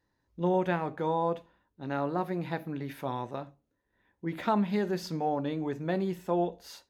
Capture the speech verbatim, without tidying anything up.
Lord our God and our loving Heavenly Father, we come here this morning with many thoughts